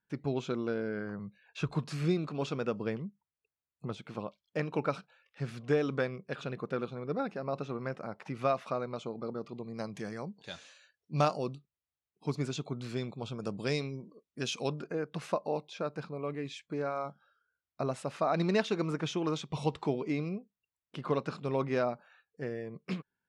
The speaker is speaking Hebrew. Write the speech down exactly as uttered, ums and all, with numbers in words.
סיפור של שכותבים כמו שמדברים, מה שכבר אין כל כך הבדל בין איך שאני כותב לאיך שאני מדבר, כי אמרת שבאמת הכתיבה הפכה למשהו הרבה הרבה יותר דומיננטי היום. כן. מה עוד? חוץ מזה שכותבים כמו שמדברים, יש עוד uh, תופעות שהטכנולוגיה השפיעה על השפה. אני מניח שגם זה קשור לזה שפחות קוראים, כי כל הטכנולוגיה uh,